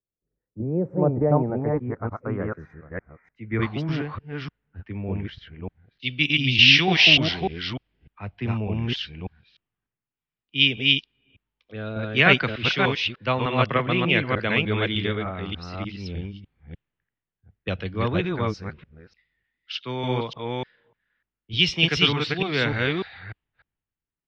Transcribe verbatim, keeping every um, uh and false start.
Несмотря ни на какие обстоятельства, тебе хуже, а ты молишься. Тебе еще хуже, а ты молишься. И, и э, Иаков еще дал нам направление, когда мы говорили о Елисавете, пятой главы, что есть некоторые условия,